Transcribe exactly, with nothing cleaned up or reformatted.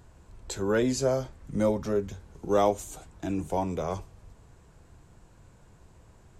Teresa, Mildred, Ralph, and Vonda.